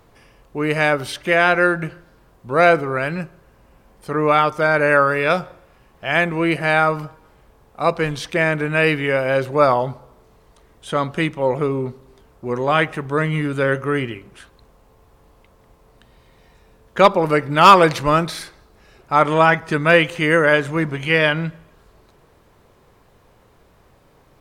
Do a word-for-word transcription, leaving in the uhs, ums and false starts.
We have scattered brethren throughout that area, and we have up in Scandinavia as well some people who would like to bring you their greetings. A couple of acknowledgments I'd like to make here as we begin.